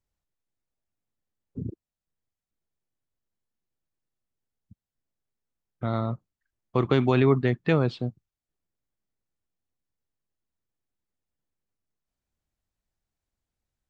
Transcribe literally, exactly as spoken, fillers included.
हाँ। और कोई बॉलीवुड देखते हो ऐसे?